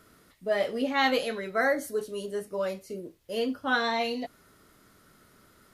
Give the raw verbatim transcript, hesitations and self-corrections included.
But we have it in reverse, which means it's going to incline.